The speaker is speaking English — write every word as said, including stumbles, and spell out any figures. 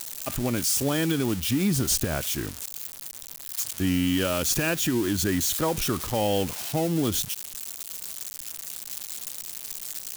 when it slammed into a Jesus statue. The uh, statue is a sculpture called Homeless